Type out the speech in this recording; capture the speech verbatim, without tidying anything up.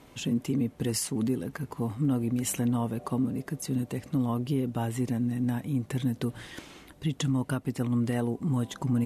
Time presudile, kako mnogi misle, nove komunikacione tehnologije bazirane na internetu. Pričamo o kapitalnom delu moć komunikacije